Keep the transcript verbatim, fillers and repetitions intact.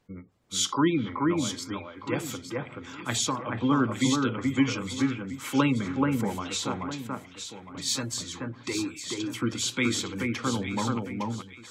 Screaming, noise, noise, deafened. deafened. I saw a blurred vista of vision, vision flaming before my sight. My senses were dazed through the space of an eternal moment.